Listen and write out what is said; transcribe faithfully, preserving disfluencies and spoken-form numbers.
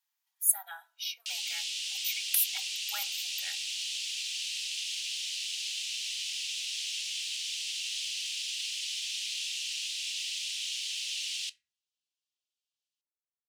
Senna, Shoemaker, Patrice, and Windfinger.